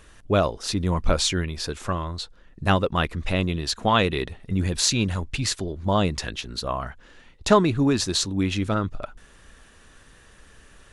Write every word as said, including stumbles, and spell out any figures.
"Well, Signor Pastrini," said Franz, "now that my companion is quieted, and you have seen how peaceful my intentions are, tell me who is this Luigi Vampa?"